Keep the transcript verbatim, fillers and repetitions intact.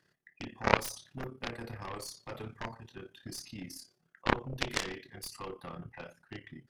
He paused, looked back at the house, but then pocketed his keys, opened the gate, and strode down the path quickly.